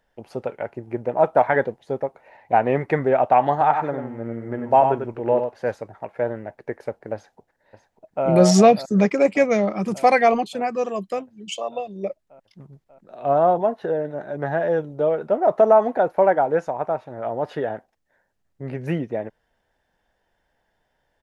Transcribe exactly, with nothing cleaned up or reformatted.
تبسطك اكيد جدا، اكتر حاجه تبسطك. يعني يمكن بيبقى طعمها احلى من من من بعض البطولات اساسا، حرفيا انك تكسب كلاسيكو. بالظبط، ده كده كده هتتفرج على ماتش نهائي دوري الابطال ان شاء الله ولا لا؟ اه ماتش ن- نهائي الدوري دوري الابطال، لا ممكن اتفرج عليه صراحه عشان يبقى ماتش يعني جديد يعني.